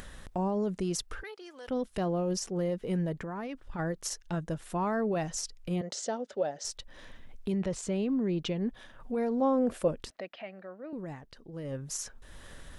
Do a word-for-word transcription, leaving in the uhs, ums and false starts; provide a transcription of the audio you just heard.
All of these pretty little fellows live in the dry parts of the far west and southwest, in the same region where Longfoot the kangaroo rat lives.